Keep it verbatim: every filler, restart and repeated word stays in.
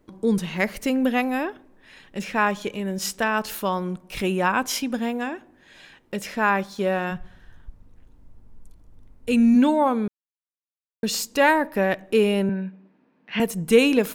onthechting brengen. Het gaat je in een staat van creatie brengen. Het gaat je enorm versterken in het delen